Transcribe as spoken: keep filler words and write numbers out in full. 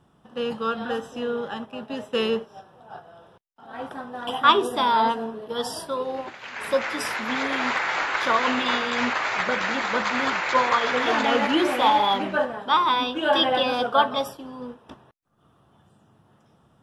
God bless you and keep you safe. Hi Sam, you're so such a sweet, charming, bubbly, bubbly boy. I love you, Sam. Bye. Take care. God bless you.